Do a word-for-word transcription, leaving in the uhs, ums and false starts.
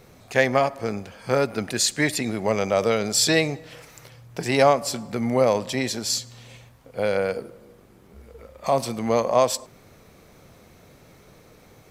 came up and heard them disputing with one another, and seeing that he answered them well, Jesus uh, answered them well, asked